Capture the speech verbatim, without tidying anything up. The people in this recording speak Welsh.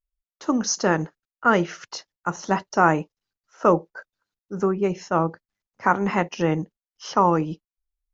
Twngsten, aifft, athletau, ffowc, ddwyieithog, carnhedryn, lloi.